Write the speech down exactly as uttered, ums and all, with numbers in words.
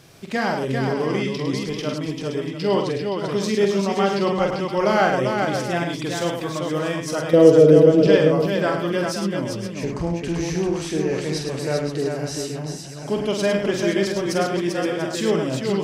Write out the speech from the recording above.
le loro origini, specialmente religiose, ha così reso un omaggio particolare ai cristiani che soffrono violenza a causa del Vangelo, affidandoli al Signore. Conto sempre sui responsabili delle nazioni,